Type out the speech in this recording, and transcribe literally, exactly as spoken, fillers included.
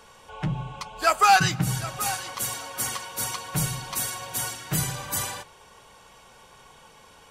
You ready? You ready?